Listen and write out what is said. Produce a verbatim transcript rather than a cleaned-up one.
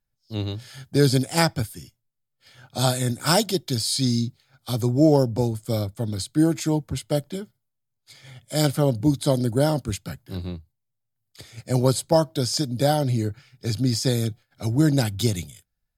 Mm-hmm. There's an apathy. Uh, and I get to see uh, the war both uh, from a spiritual perspective and from a boots-on-the-ground perspective. Mm-hmm. And what sparked us sitting down here is me saying, uh, we're not getting it.